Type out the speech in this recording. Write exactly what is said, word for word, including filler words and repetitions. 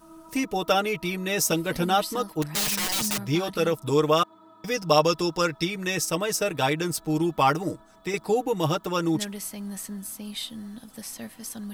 થી પોતાની ટીમને સંગઠનાત્મક ઉદ્દેશોની સિદ્ધિઓ તરફ દોરવા વિવિધ બાબતો પર ટીમને સમયસર ગાઈડન્સ પૂરું પાડવું તે ખૂબ મહત્વનું છે.